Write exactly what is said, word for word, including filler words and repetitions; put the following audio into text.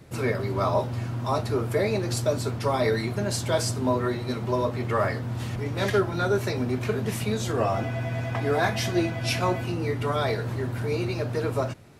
very well onto a very inexpensive dryer, you're going to stress the motor, you're going to blow up your dryer. Remember another thing, when you put a diffuser on, you're actually choking your dryer. You're creating a bit of a